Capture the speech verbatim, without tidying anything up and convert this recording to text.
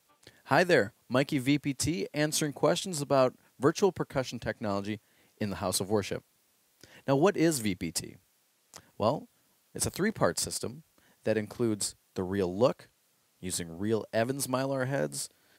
Hi there, Mikey V P T answering questions about virtual percussion technology in the house of worship. Now, what is V P T? Well, it's a three-part system that includes the real look, using real Evans Mylar heads